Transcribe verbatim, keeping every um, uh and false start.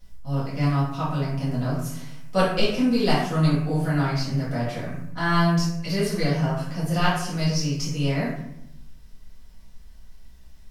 I'll, again, I'll pop a link in the notes. But it can be left running overnight in their bedroom. And it is a real help because it adds humidity to the air.